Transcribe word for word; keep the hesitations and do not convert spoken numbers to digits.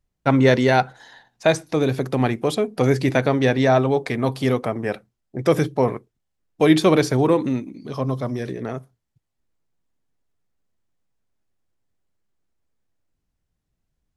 cambiaría, ¿sabes? Todo el efecto mariposa. Entonces quizá cambiaría algo que no quiero cambiar. Entonces, por, por ir sobre seguro, mm, mejor no cambiaría nada.